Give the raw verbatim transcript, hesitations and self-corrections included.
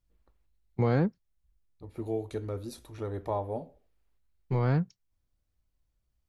Ouais, Le plus gros regret de ma vie, surtout que je l'avais pas avant. ouais.